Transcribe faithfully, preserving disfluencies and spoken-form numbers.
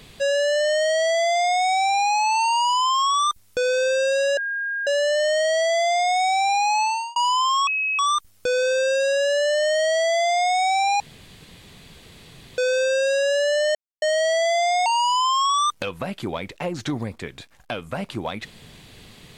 Evacuate as directed. Evacuate.